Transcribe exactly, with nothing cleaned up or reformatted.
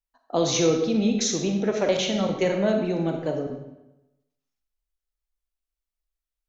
Els geoquímics sovint prefereixen el terme biomarcador.